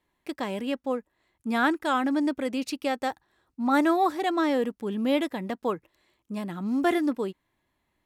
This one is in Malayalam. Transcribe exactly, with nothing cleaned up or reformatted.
ക്ക് കയറിയപ്പോൾ ഞാൻ കാണുമെന്ന് പ്രതീക്ഷിക്കാത്ത മനോഹരമായ ഒരു പുൽമേട് കണ്ടപ്പോൾ ഞാൻ അമ്പരന്നുപോയി.